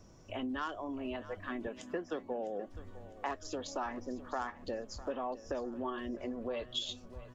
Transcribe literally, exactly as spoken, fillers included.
and not only as a kind of physical exercise and practice, but also one in which